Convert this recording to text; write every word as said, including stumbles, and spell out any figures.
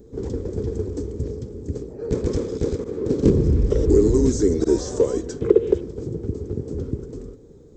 We're losing this fight.